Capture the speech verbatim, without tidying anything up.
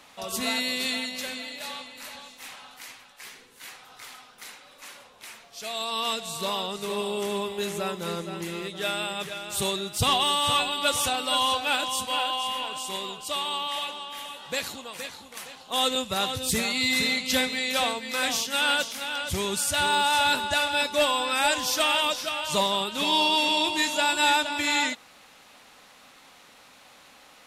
شاد زانو میزنم میگم سلطان به سلامت ما سلطان بخونم آن وقتی که میام مشهد تو صحدم گوهر شاد زانو میزنم می